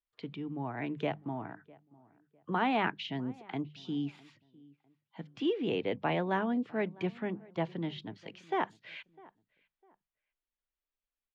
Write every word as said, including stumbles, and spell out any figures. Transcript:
to do more and get more. My actions and peace have deviated by allowing for a different definition of success.